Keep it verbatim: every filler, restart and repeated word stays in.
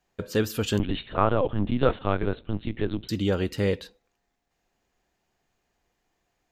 bleibt selbstverständlich gerade auch in dieser Frage das Prinzip der Subsidiarität.